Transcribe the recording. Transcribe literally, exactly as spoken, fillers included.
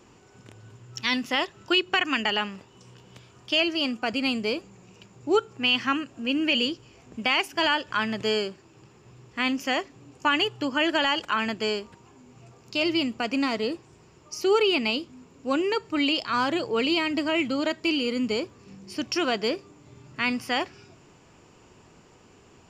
Answer குய்ப்பர் மண்டலம். கேள்வி எண் பதினைந்து. உட் மேகம் விண்வெளி டேஸ்களால் ஆனது. ஆன்சர் பனி துகள்களால் ஆனது. கேள்வி எண் பதினாறு. சூரியனை ஒன்று புள்ளி ஆறு ஒளியாண்டுகள் தூரத்தில் இருந்து சுற்றுவது. ஆன்சர்